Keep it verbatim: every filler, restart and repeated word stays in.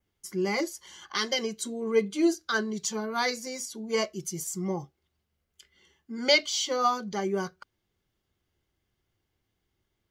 less, and then it will reduce and neutralizes where it is more. Make sure that you are